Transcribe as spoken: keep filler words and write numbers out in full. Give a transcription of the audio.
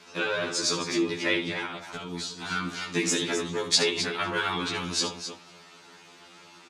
uh, to sort of indicate you have those um, things that you can rotate around, you know, the sort of